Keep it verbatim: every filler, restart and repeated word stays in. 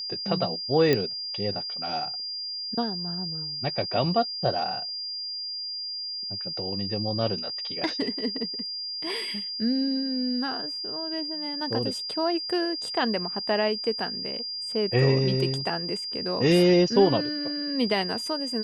ってただ覚えるだけだから、うん、まあまあまあ。なんか頑張ったら、なんかどうにでもなるなって気がして。うーん、まあそうですね。なんかそうです。私、教育機関でも働いてたんで、生徒を見てきえたんですけど、ー、えー、うそうなんですか。ーん、みたいな、そうですね。